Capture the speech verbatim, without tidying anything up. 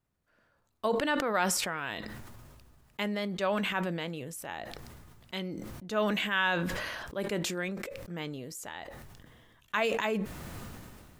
open up a restaurant and then don't have a menu set and don't have like a drink menu set. I, I